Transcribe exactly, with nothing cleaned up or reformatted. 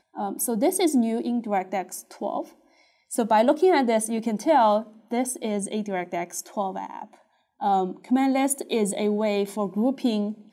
Um, so this is new in DirectX twelve. So by looking at this, you can tell this is a DirectX twelve app. Um, command list is a way for grouping